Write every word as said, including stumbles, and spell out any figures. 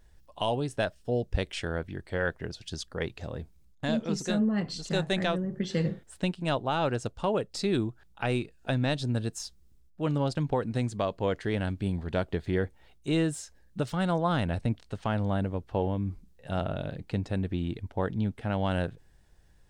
always that full picture of your characters, which is great, Kelly. Thank you so much, just Jeff. Think I out, really appreciate it. Thinking out loud as a poet, too, I, I imagine that it's one of the most important things about poetry, and I'm being reductive here, is the final line. I think that the final line of a poem uh, can tend to be important. You kind of want to